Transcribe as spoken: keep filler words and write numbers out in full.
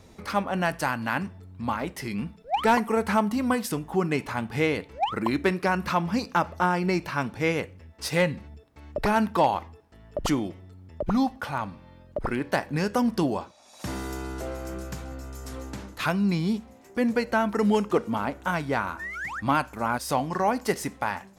ทำอนาจารนั้นหมายถึงการกระทำที่ไม่สมควรในทางเพศหรือเป็นการทำให้อับอายในทางเพศเช่นการกอดจูบลูบคลำหรือแตะเนื้อต้องตัวทั้งนี้เป็นไปตามประมวลกฎหมายอาญามาตราสองร้อยเจ็ดสิบแปด